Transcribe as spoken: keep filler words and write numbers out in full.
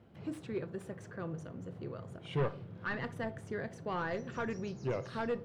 history of the sex chromosomes, if you will. So sure. I'm X X, you're X Y. How did we? Yes. How did